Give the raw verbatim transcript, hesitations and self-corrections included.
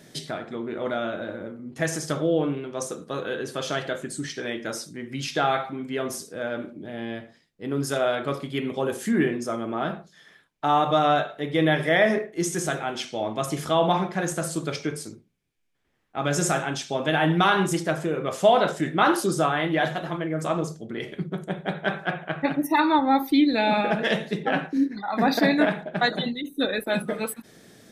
oder äh, Testosteron was, was ist wahrscheinlich dafür zuständig, dass wie, wie stark wir uns äh, in unserer gottgegebenen Rolle fühlen, sagen wir mal. Aber äh, generell ist es ein Ansporn. Was die Frau machen kann, ist das zu unterstützen. Aber es ist ein Ansporn. Wenn ein Mann sich dafür überfordert fühlt, Mann zu sein, ja, dann haben wir ein ganz anderes Problem. Das haben aber viele. Ja. Aber schön, dass es bei dir nicht so ist. Also das ist